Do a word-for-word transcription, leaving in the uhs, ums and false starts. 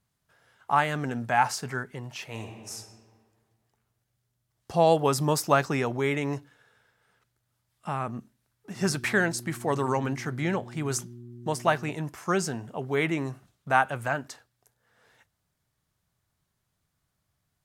I am an ambassador in chains. Paul was most likely awaiting um, his appearance before the Roman tribunal. He was most likely in prison awaiting that event.